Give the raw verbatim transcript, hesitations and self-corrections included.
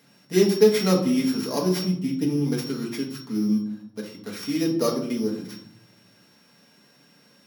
The inspection of these was obviously deepening Mister Richard's gloom, but he proceeded doggedly with it.